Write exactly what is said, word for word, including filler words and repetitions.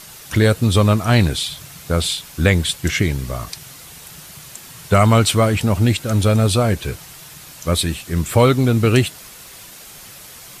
klärten, sondern eines, das längst geschehen war. Damals war ich noch nicht an seiner Seite. Was ich im folgenden Bericht